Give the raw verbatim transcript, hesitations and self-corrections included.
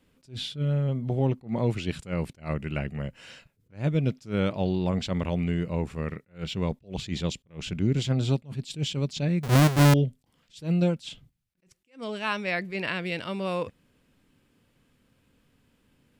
Het is uh, behoorlijk om overzicht over te houden, lijkt me. We hebben het uh, al langzamerhand nu over uh, zowel policies als procedures. En er zat nog iets tussen, wat zei ik? Google, standards? Het Camel-raamwerk binnen A B N AMRO.